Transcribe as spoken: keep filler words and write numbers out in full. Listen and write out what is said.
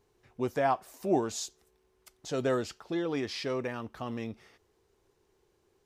without force. So there is clearly a showdown coming.